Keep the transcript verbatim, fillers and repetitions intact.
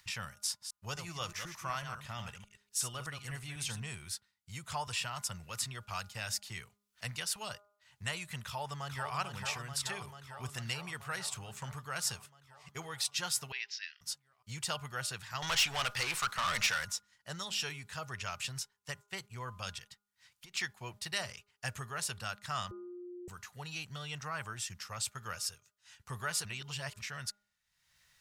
Insurance. Whether you love true crime or comedy, celebrity interviews or news, you call the shots on what's in your podcast queue. And guess what? Now you can call them on your auto insurance too with the Name Your Price tool from Progressive. It works just the way it sounds. You tell Progressive how much you want to pay for car insurance, and they'll show you coverage options that fit your budget. Get your quote today at Progressive dot com. Over twenty-eight million drivers who trust Progressive. Progressive Insurance.